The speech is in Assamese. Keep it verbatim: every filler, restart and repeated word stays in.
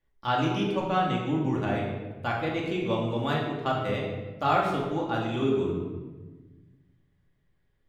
আলিদি থকা নেগুৰ বুঢ়াই তাকে দেখি গমগমাই উঠাতে তাৰ চকু আলিলৈ গল।